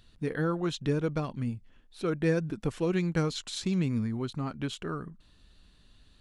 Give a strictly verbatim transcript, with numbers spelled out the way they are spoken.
The air was dead about me, so dead that the floating dusk seemingly was not disturbed.